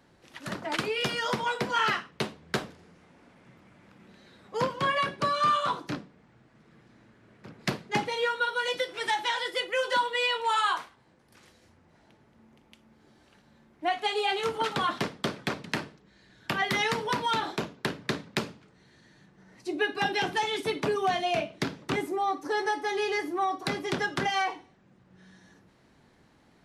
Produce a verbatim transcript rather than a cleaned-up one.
Nathalie, ouvre-moi! Ouvre la porte! Nathalie, on m'a volé toutes mes affaires, je sais plus où dormir, moi! Nathalie, allez, ouvre-moi! Allez, ouvre-moi! Tu peux pas me faire ça, je sais plus où aller! Laisse-moi entrer, Nathalie, laisse-moi entrer, s'il te plaît!